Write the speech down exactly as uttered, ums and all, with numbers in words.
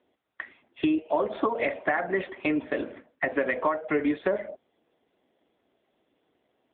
He also established himself as a record producer,